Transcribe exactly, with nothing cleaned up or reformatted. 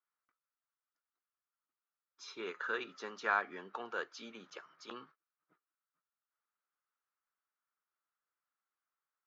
且可以增加员工的激励奖金。